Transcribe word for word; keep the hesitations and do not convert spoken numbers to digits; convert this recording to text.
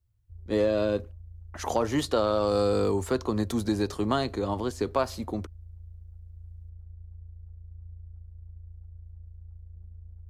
Mais euh, je crois juste à, euh, au fait qu'on est tous des êtres humains et qu'en vrai, c'est pas si compliqué.